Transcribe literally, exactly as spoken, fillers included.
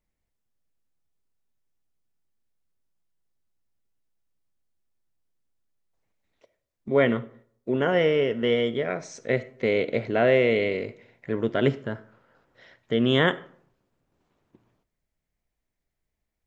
Bueno, una de, de ellas este, es la de El Brutalista. Tenía